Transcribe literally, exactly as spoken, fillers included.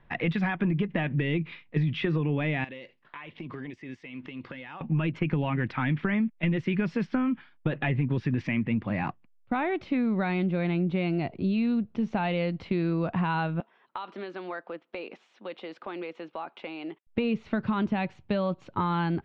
It just happened to get that big. As you chiseled away at it, I think we're going to see the same thing play out. It might take a longer time frame in this ecosystem, but I think we'll see the same thing play out. Prior to Ryan joining Jing, you decided to have Optimism work with Base, which is Coinbase's blockchain. Base, for context, built on